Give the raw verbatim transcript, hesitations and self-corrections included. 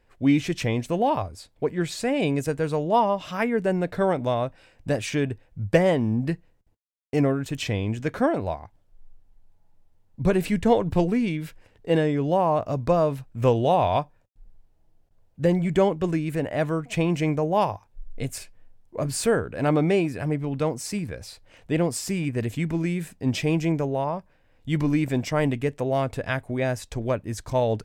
we should change the laws. What you're saying is that there's a law higher than the current law that should bend in order to change the current law. But if you don't believe in a law above the law, then you don't believe in ever changing the law. It's absurd. And I'm amazed how many people don't see this. They don't see that if you believe in changing the law, you believe in trying to get the law to acquiesce to what is called